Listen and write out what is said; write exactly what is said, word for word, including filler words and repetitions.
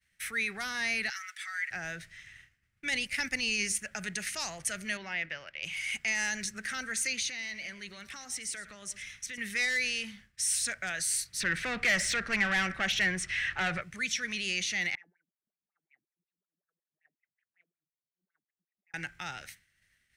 free ride on the part of many companies of a default of no liability. And the conversation in legal and policy circles has been very uh, sort of focused, circling around questions of breach remediation and of.